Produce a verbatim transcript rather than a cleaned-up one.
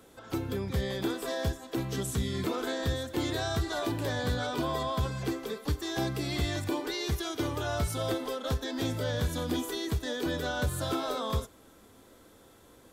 Y aunque no estés, yo sigo respirando que el amor. Te fuiste de aquí, descubriste otros brazos, borraste mis besos, me hiciste pedazos.